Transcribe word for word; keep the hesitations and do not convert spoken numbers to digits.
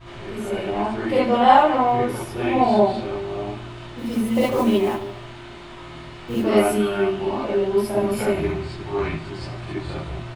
Será que dorarnos como difícil de combinar. Y pues si le gusta, no sé.